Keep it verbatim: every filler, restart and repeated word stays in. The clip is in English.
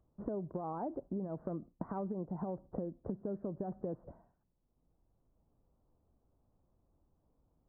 so broad, you know, from housing to health to, to social justice.